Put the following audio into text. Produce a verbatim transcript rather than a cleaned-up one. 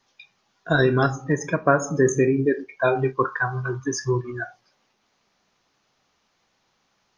Además es capaz de ser indetectable por cámaras de seguridad.